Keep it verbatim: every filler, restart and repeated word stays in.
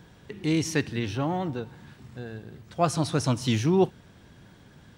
Et cette légende, euh, trois cent soixante-six jours,